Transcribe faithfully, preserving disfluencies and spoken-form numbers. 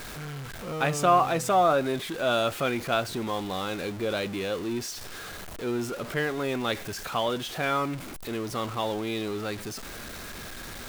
Uh, I saw I saw an int- uh, funny costume online, a good idea at least. It was apparently in like this college town, and it was on Halloween. It was like this